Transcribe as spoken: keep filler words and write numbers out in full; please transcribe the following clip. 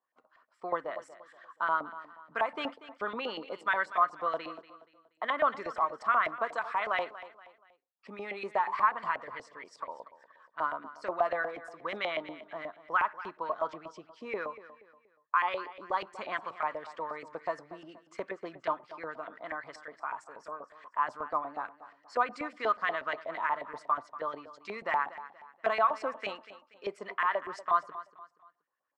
for this. Um, but I think for me, it's my responsibility, and I don't do this all the time, but to highlight communities that haven't had their histories told. Um, so whether it's women, uh, Black people, L G B T Q, I like to amplify their stories because we typically don't hear them in our history classes or as we're going up. So I do feel kind of like an added responsibility to do that. But I also think it's an added responsibility.